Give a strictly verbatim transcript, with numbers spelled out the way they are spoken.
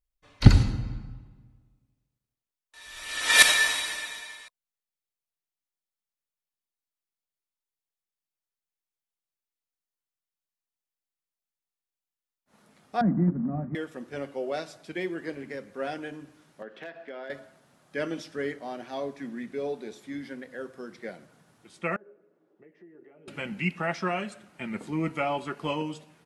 Hi, David Knott here from Pinnacle West. Today we're going to get Brandon, our tech guy, demonstrate on how to rebuild this Fusion air purge gun. To start, make sure your gun has been depressurized and the fluid valves are closed